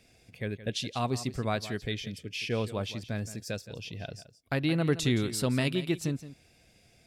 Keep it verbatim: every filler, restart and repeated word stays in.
care that, that she obviously provides for your patients, which shows why she's been as successful as she has. Idea number two. So Maggie gets in